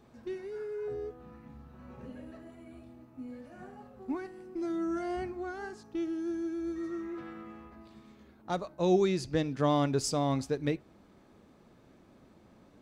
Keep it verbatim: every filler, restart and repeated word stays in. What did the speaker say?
When the rent was due. I've always been drawn to songs that make